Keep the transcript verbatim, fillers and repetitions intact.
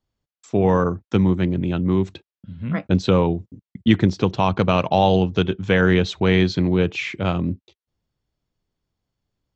for the moving and the unmoved. Mm-hmm. Right. And so you can still talk about all of the various ways in which um,